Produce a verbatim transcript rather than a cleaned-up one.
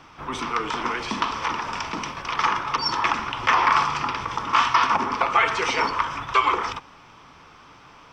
Questo però signore. Давайте же!